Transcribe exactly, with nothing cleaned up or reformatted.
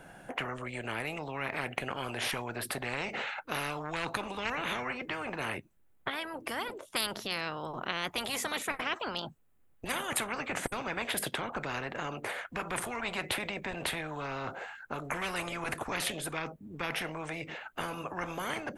Of Reuniting, Laura Adkin on the show with us today. Uh, welcome, Laura. How are you doing tonight? I'm good, thank you. Uh, thank you so much for having me. No, it's a really good film. I'm anxious to talk about it. Um, but before we get too deep into uh, uh, grilling you with questions about, about your movie, um, remind the